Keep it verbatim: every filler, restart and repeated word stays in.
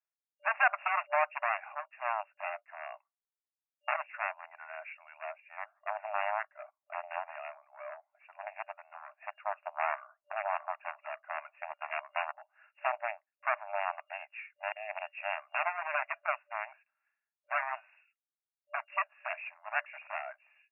This episode is brought to you by Hotels dot com. I was traveling internationally last year. I was in Mallorca. I know the island well. I said, let me head to the north, head towards the water. Go on Hotels dot com and see what they have available. Something preferably on the beach, maybe even a gym. Not only did I get those things, there was a kids session with exercise